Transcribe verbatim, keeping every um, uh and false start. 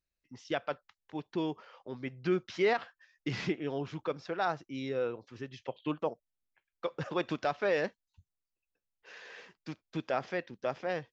s'il n'y a pas de poteau, on met deux pierres et, et on joue comme cela. Et euh, on faisait du sport tout le temps. Oui, tout à fait, hein. Tout, tout à fait, tout à fait.